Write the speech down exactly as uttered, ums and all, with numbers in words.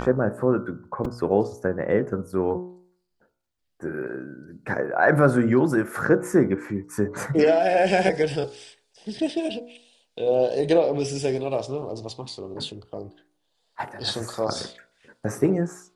stell mal vor, du kommst so raus, dass deine Eltern so äh, einfach so Josef Fritze gefühlt sind. Ja, ja, ja, genau. Ja, ja, genau, aber es ist ja genau das, ne? Also was machst du dann? Das ist schon krank. Alter, Ist das schon ist krass. verrückt. Das Ding ist,